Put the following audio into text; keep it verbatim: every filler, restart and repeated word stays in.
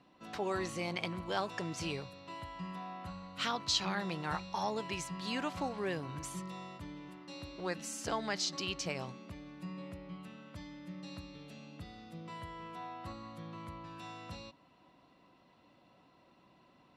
pours in and welcomes you. How charming are all of these beautiful rooms with so much detail.